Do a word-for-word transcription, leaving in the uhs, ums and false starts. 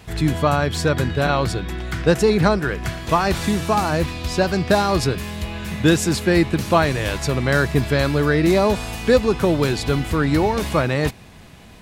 two five seven thousand. That's eight hundred, five two five, seven thousand. This is Faith and Finance on American Family Radio, biblical wisdom for your financial